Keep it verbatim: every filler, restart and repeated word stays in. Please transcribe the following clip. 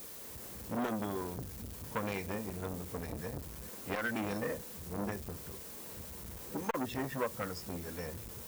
ಇಲ್ಲೊಂದು ಕೊನೆ ಇದೆ, ಇಲ್ಲೊಂದು ಕೊನೆ ಇದೆ, ಎರಡು ಎಲೆ ಒಂದೇ ತೊಟ್ಟು. ತುಂಬಾ ವಿಶೇಷವಾಗಿ ಕಾಣಿಸ್ತು ಈ ಎಲೆ.